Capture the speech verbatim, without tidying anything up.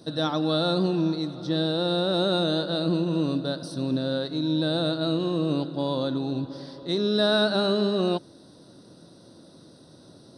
دعواهم إذ جاءهم بأسنا إلا أن قالوا إلا أن